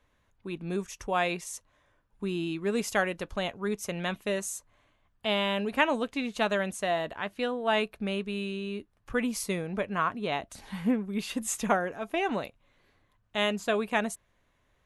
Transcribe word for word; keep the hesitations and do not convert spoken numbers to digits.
We'd moved twice. We really started to plant roots in Memphis. And we kind of looked at each other and said, I feel like maybe pretty soon, but not yet, we should start a family. And so we kind of